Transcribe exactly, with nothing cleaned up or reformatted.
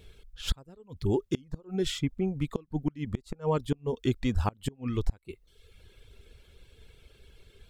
সাধারণত এই ধরনের শিপিং বিকল্পগুলি বেছে নেওয়ার জন্য একটি ধার্য মূল্য থাকে।